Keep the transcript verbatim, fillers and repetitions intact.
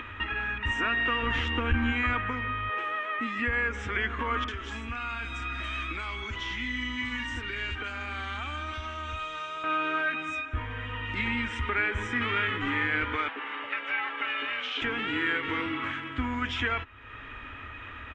За то, что не был, если хочешь знать, научись летать. И спросила небо, где ты еще не был, туча.